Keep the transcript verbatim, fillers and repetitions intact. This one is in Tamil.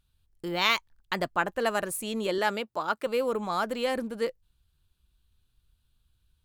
உவ்வே! அந்த படத்துல வர்ற சீன் எல்லாமே பாக்கவே ஒரு மாதிரியா இருந்தது.